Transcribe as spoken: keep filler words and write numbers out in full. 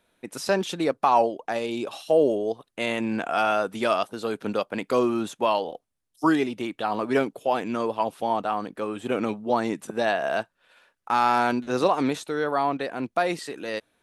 It's essentially about a hole in uh, the earth has opened up, and it goes, well, really deep down. Like, we don't quite know how far down it goes. We don't know why it's there. And there's a lot of mystery around it. And basically,